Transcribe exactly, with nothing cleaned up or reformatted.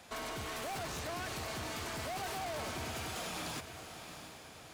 What a shot!